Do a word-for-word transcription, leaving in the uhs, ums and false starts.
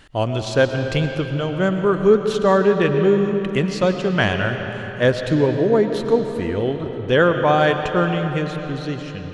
On the seventeenth of November, Hood started and moved in such a manner as to avoid Schofield, thereby turning his position.